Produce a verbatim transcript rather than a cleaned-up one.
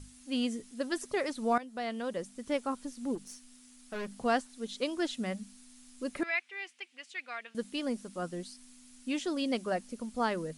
These, the visitor is warned by a notice to take off his boots, a request which Englishmen, with characteristic disregard of the feelings of others, usually neglect to comply with.